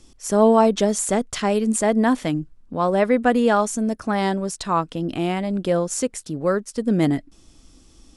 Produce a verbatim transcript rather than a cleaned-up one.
So I just sat tight and said nothing, while everybody else in the clan was talking Anne and Gil sixty words to the minute.